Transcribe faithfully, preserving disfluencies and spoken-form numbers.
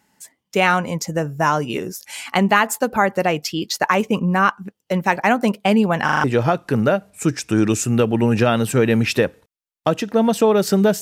down into the values. And that's the part that I teach that I think not, in fact, I don't think anyone else hakkında suç duyurusunda bulunacağını söylemişti. Açıklama sonrasında